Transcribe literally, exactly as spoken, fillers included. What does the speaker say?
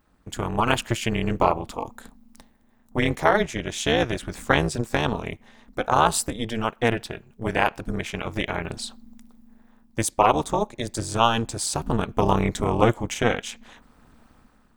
to a Monash Christian Union Bible Talk. We encourage you to share this with friends and family, but ask that you do not edit it without the permission of the owners. This Bible Talk is designed to supplement belonging to a local church,